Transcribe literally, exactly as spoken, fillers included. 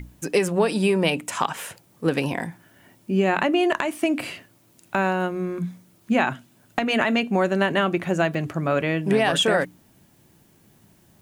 is what you make tough living here. Yeah, I mean, I think, um, yeah. I mean, I make more than that now because I've been promoted. Yeah, sure. There.